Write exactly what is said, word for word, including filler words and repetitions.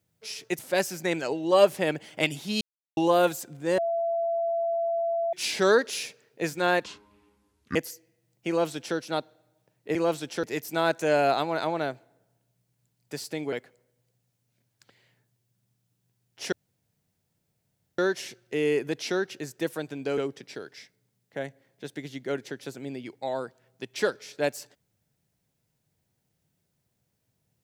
It's confess his name, that love him, and he loves them. Church is not, it's, he loves the church, not, he loves the church. It's not, uh, I want I want to distinguish. Church, church is, the church is different than those who go to church, okay? Just because you go to church doesn't mean that you are the church. That's